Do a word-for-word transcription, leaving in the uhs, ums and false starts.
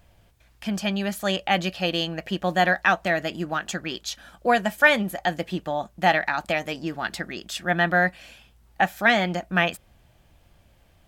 continuously educating the people that are out there that you want to reach, or the friends of the people that are out there that you want to reach. Remember, a friend might